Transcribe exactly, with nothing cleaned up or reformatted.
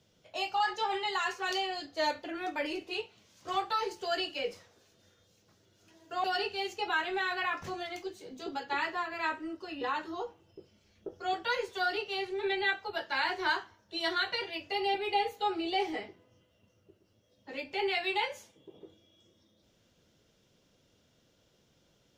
एक और जो हमने लास्ट वाले चैप्टर में पढ़ी थी, प्रोटोहिस्टोरिक एज। प्रोटोहिस्टोरिक एज के बारे में अगर आपको मैंने कुछ जो बताया था, अगर आपको याद हो, प्रोटोहिस्टोरिक एज में मैंने आपको बताया था कि यहाँ पे रिटन एविडेंस तो मिले हैं, रिटन एविडेंस